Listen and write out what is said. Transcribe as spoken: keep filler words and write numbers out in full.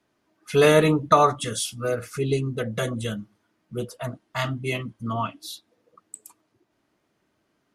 Flaring torches were filling the dungeon with an ambient noise.